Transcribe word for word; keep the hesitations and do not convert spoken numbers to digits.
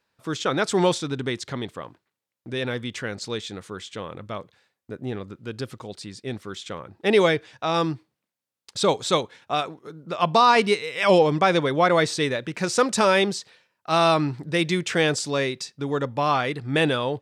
First John. That's where most of the debate's coming from, the N I V translation of First John, about the, you know the, the difficulties in First John. Anyway, um, so so uh, abide. Oh, and by the way, why do I say that? Because sometimes um, they do translate the word abide, meno,